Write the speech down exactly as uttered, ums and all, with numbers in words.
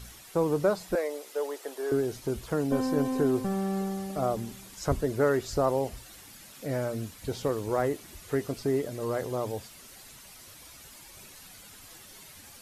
So the best thing that we can do is to turn this into um, something very subtle and just sort of right frequency and the right levels.